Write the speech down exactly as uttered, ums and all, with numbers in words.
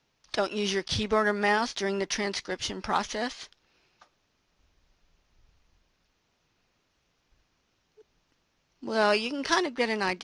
Don't use your keyboard or mouse during the transcription process. Well, you can kind of get an idea